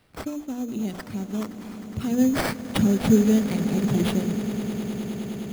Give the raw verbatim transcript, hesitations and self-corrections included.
So far we have covered parents, child children and education.